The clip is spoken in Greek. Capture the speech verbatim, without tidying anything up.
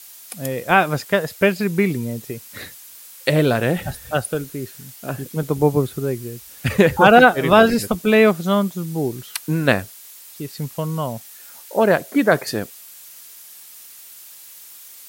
Ε, α, βασικά, Spurs rebuilding, έτσι. Έλα ρε. Ας, ας το ελπίσουμε. Με τον Popovich που δεν ξέρει. Άρα βάζεις στο playoff zone τους Bulls. Ναι. Και συμφωνώ. Ωραία, κοίταξε.